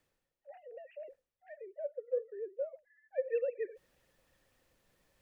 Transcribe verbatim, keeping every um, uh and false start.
I think that's appropriate, though. I feel like it's